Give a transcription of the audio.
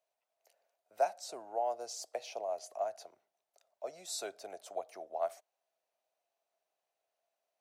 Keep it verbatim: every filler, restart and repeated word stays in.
That's a rather specialized item. Are you certain it's what your wife